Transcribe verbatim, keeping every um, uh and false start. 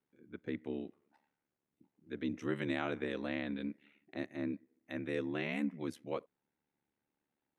the people, they've been driven out of their land, and, and, and their land was what